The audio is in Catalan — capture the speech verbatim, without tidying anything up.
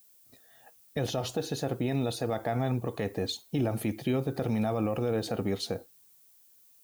Els hostes se servien la seva carn en broquetes, i l'amfitrió determinava l'ordre de servir-se.